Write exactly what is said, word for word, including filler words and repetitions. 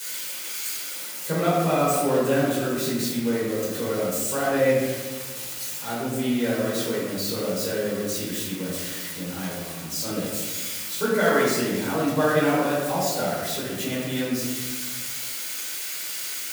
Coming up uh, for Denham's River City Speedway, North Dakota on Friday. I will be uh, raceway in Minnesota on Saturday, Red Cedar Speedway in Iowa on Sunday. Sprint car racing, Holly's Bargain Outlet All-Star Circuit Champions.